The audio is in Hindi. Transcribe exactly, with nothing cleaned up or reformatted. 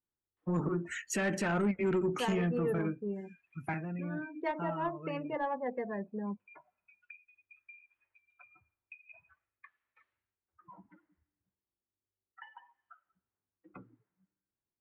वो शायद चारों यूरोप की चारों हैं, की तो फिर यूरोप की है। फायदा नहीं है। हम्म, क्या क्या था हाँ स्पेन के वही। अलावा, क्या क्या था इसमें और?